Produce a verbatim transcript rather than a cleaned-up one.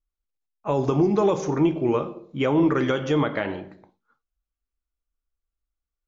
Al damunt de la fornícula hi ha un rellotge mecànic.